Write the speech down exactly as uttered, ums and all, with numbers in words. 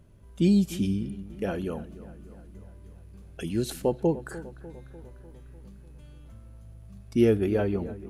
第一题要用 a useful book， 第二个要用